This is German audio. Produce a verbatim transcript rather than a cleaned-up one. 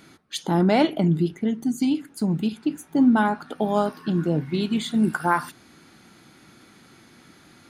Steimel entwickelte sich zum wichtigsten Marktort in der vedischen Grafschaft.